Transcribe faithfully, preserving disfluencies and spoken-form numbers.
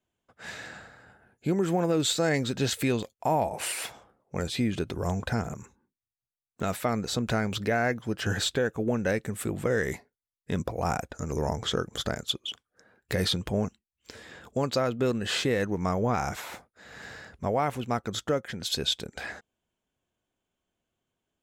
Humor's one of those things that just feels off when it's used at the wrong time. Now, I find that sometimes gags which are hysterical one day can feel very impolite under the wrong circumstances. Case in point, once I was building a shed with my wife. My wife was my construction assistant.